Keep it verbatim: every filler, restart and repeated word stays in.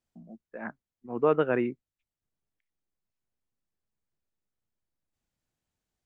وبتاع. الموضوع ده غريب.